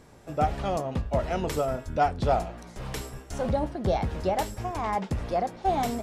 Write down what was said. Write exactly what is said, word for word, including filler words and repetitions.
dot com or amazon dot jobs. So don't forget, get a pad, get a pen,